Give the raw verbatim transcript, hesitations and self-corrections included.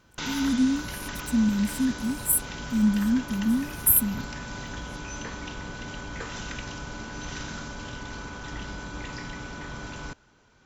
to mention X and then W C.